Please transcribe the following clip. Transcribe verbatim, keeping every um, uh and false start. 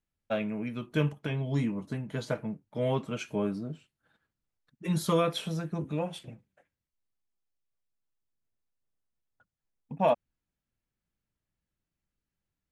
tenho e do tempo que tenho livre, tenho que gastar com, com outras coisas, tenho saudades de fazer aquilo que gosto.